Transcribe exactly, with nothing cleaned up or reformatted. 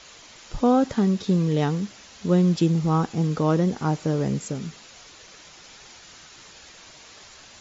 Paul Tan Kim Liang, Wen Jinhua, and Gordon Arthur Ransom.